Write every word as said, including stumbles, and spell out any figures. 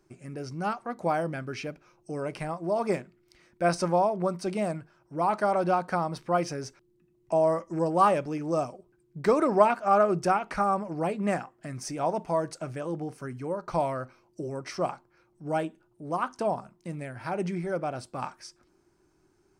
and does not require membership or account login. Best of all, once again, rock auto dot com's prices are reliably low. Go to rock auto dot com right now and see all the parts available for your car or truck. Write Locked On in their How Did You Hear About Us box.